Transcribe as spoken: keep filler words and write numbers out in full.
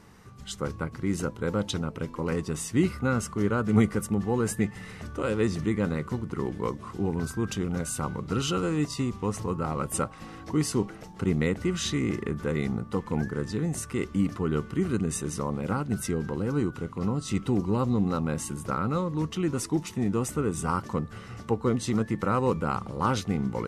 Što je ta kriza prebačena preko leđa svih nas koji radimo i kad smo bolesni, to je već briga nekog drugog. U ovom slučaju ne samo države, već i poslodavaca, koji su primetivši da im tokom građevinske i poljoprivredne sezone radnici obolevaju preko noći i to uglavnom na mjesec dana, odlučili da Skupštini dostave zakon po kojem će imati pravo da lažnim bolesnicima